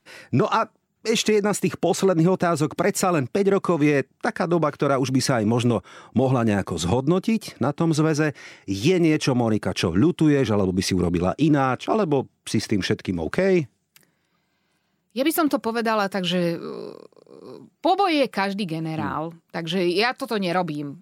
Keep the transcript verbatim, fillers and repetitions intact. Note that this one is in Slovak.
No a ešte jedna z tých posledných otázok. Predsa len päť rokov je taká doba, ktorá už by sa aj možno mohla nejako zhodnotiť na tom zväze. Je niečo, Monika, čo ľutuješ, alebo by si urobila ináč, alebo si s tým všetkým OK? Ja by som to povedala tak, že po boji je každý generál, takže ja toto nerobím.